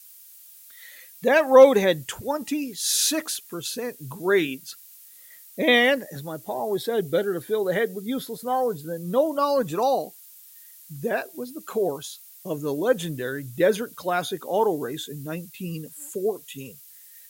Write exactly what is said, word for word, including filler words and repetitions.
That road had twenty-six percent grades. And, as my pa always said, better to fill the head with useless knowledge than no knowledge at all. That was the course of the legendary Desert Classic Auto Race in nineteen fourteen.